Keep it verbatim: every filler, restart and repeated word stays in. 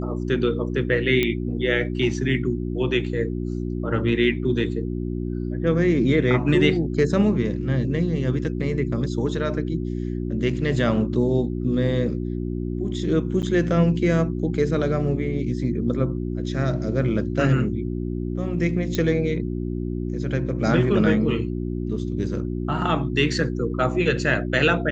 हफ्ते दो हफ्ते पहले ही एक मूवी आया केसरी टू, वो देखे। और अभी रेड टू देखे। अच्छा भाई, ये रेड आपने टू देख कैसा मूवी है? नहीं नहीं नहीं, अभी तक नहीं देखा। मैं सोच रहा था कि देखने जाऊं, तो मैं पूछ पूछ लेता हूँ कि आपको कैसा लगा मूवी। इसी मतलब अच्छा अगर लगता है हम्म। मूवी तो हम देखने चलेंगे। ऐसा टाइप का प्लान भी बिल्कुल बनाएंगे बिल्कुल। दोस्तों के साथ। हाँ, आप देख सकते हो, काफी अच्छा है। पहला